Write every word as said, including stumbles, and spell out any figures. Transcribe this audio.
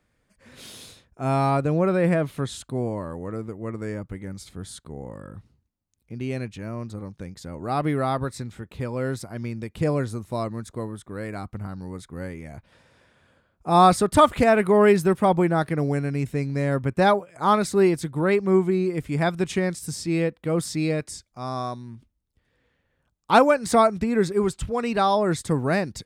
Uh, then what do they have for score? What are the, what are they up against for score? Indiana Jones? I don't think so. Robbie Robertson for Killers. I mean, the Killers of the Flower Moon score was great. Oppenheimer was great, yeah. Uh, so tough categories. They're probably not going to win anything there. But that, honestly, it's a great movie. If you have the chance to see it, go see it. Um, I went and saw it in theaters. It was twenty dollars to rent